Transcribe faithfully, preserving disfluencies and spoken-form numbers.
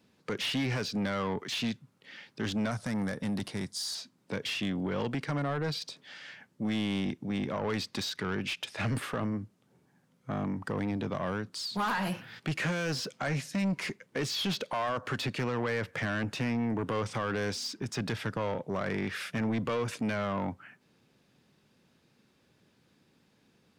but she has no, she, there's nothing that indicates that she will become an artist. We, we always discouraged them from um, going into the arts. Why? Because I think it's just our particular way of parenting. We're both artists. It's a difficult life. And we both know